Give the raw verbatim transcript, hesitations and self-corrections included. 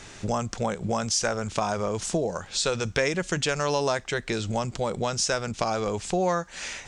one point one seven five zero four. So the beta for General Electric is one point one seven five zero four,